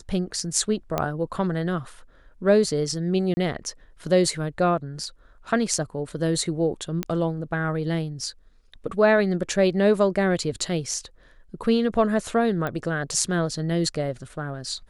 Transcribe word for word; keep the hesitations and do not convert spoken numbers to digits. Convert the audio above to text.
pinks and sweetbriar were common enough, roses and mignonette for those who had gardens, honeysuckle for those who walked along the bowery lanes. But wearing them betrayed no vulgarity of taste. The queen upon her throne might be glad to smell at a nosegay of the flowers.